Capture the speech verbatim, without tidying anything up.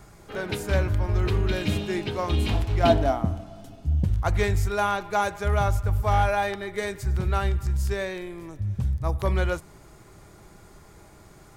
themselves from the ruling state council together against the Lord God the Rastafari and against his anointed saying, now come let us